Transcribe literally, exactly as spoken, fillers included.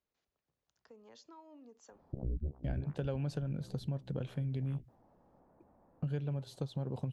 Конечно, умница. يعني انت لو مثلا استثمرت بألفين جنيه غير لما تستثمر بخمسمية